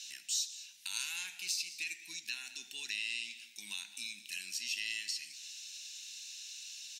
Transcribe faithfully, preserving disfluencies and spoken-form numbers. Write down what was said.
Há que se ter cuidado, porém, com a intransigência.